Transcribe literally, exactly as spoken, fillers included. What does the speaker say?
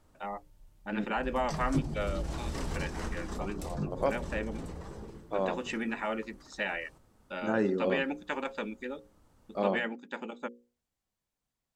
اه انا في العادي بعرف اعمل آه، فراخ كده خليط اه الفراخ تقريبا ما اه بتاخدش مني حوالي تلت ساعة يعني. آه، في ايوه الطبيعي اه ممكن تاخد أكتر من كده، في اه الطبيعي ممكن تاخد أكتر.